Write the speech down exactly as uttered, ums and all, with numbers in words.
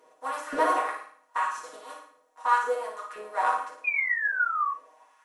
What is the matter? Asked he, pausing and looking round.